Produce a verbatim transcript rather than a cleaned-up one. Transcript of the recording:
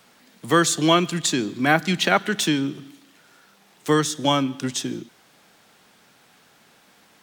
verse one through two. Matthew chapter two, verse one through two.